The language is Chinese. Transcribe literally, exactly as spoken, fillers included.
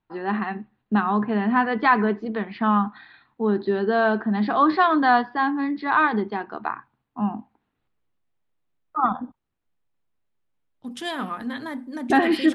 我觉得还蛮 OK 的，它的价格基本上我觉得可能是欧尚的三分之二的价格吧。嗯嗯，哦，这样啊，那那那真的但是非常